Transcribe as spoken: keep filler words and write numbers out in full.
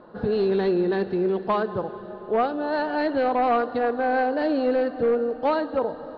في ليلة القدر وما أدراك ما ليلة القدر